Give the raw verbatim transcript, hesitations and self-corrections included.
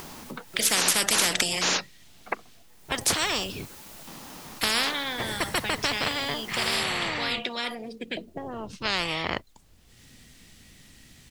के साथ साथ ही जाती है। परछाई। हाँ, परछाई। Point one.